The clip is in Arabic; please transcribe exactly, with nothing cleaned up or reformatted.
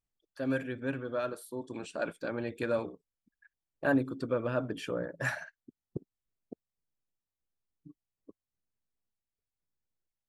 تعمل ريفيرب بقى للصوت ومش عارف تعمل ايه كده و... يعني كنت بقى بهبل شويه.